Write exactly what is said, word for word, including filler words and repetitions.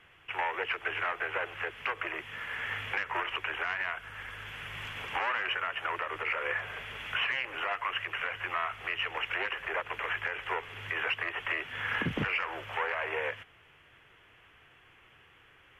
smo već od međunarodne zajednice dobili neku vrstu priznanja, moraju se naći na udaru države. Svim zakonskim sredstvima mi ćemo spriječiti ratno profiterstvo i zaštititi državu koja je